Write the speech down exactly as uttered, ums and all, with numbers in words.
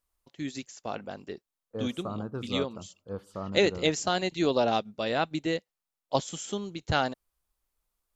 altı yüz X var bende. Duydun mu? Efsanedir Biliyor zaten. musun? Efsanedir Evet, evet. efsane diyorlar abi bayağı. Bir de Asus'un bir tane